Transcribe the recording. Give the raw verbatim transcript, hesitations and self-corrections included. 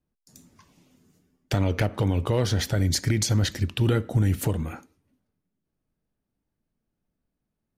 Tant el cap com el cos estan inscrits amb escriptura cuneïforme.